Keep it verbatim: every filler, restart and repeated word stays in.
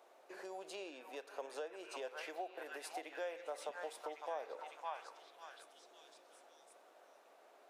Иудеи в Ветхом Завете, от чего предостерегает нас апостол Павел?